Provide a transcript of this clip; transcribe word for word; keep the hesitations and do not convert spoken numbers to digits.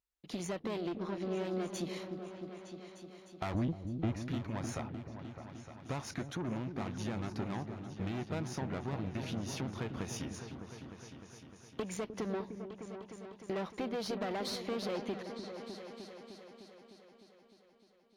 qu'ils appellent les Brevnuailles natifs. Ah oui, explique-moi ça. Parce que tout le monde parle d'I A maintenant, mais Epan semble avoir une définition très précise. Exactement. Leur P D G Balazs Feij a été...